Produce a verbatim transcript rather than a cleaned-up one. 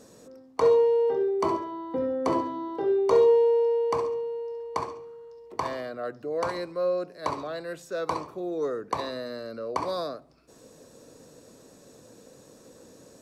And our Dorian mode and minor seven chord, and a one,